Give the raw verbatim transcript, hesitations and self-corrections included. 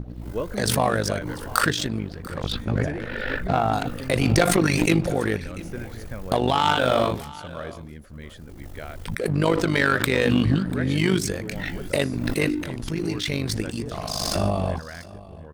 Welcome as far as like Christian music goes. Okay. Uh, and he definitely imported a lot of summarizing the information that we've got North American mm-hmm. music, and it completely changed the ethos. Uh,